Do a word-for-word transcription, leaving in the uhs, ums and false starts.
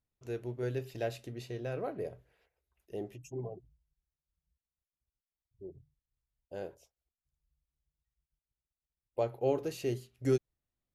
de bu böyle flash gibi şeyler var ya. M P üç var. Evet. Bak orada şey